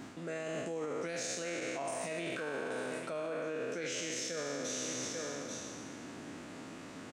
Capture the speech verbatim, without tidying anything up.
Man wore a breastplate of heavy gold, covered with precious stones.